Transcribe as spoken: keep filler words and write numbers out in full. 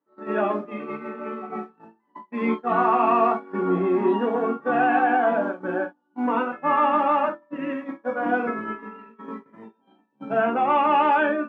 se alguém ficasse minho zeme, man hat sich verliebt, denn als